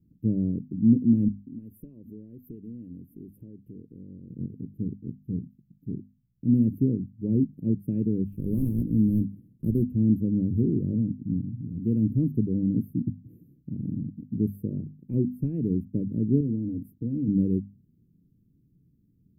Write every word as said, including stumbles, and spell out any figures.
uh, my myself where I fit in. It's it's hard to uh, to, to to. I mean, I feel white outsiderish a lot, and then other times I'm like, hey, I don't, you know, I get uncomfortable when I see uh, this uh, outsiders. But I really want to explain that it.